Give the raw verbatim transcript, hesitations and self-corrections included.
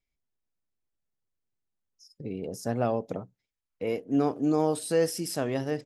Sí, esa es la otra. Eh, no, no sé si sabías de